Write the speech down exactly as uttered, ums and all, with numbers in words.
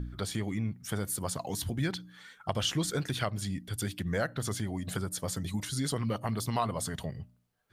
das heroinversetzte Wasser ausprobiert, aber schlussendlich haben sie tatsächlich gemerkt, dass das heroinversetzte Wasser nicht gut für sie ist und haben das normale Wasser getrunken.